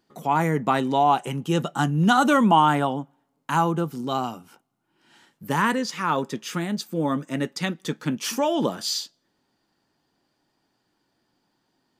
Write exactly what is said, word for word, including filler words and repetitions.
required by law and give another mile out of love. That is how to transform and attempt to control us